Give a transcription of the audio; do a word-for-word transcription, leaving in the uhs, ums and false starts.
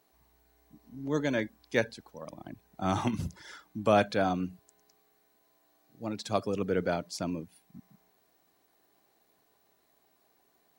we're going to get to Coraline, um, but um, wanted to talk a little bit about some of